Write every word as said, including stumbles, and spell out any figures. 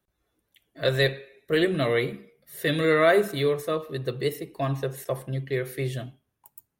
As a preliminary, familiarize yourself with the basic concepts of nuclear fission.